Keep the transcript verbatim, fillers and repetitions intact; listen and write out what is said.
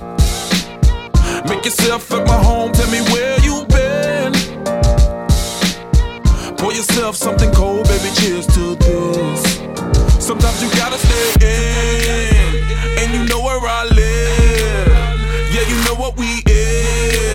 Make yourself at my home, tell me where you been. Pour yourself something cold, baby, cheers to this. Sometimes you gotta stay in, and you know where I live. Yeah, you know what we is.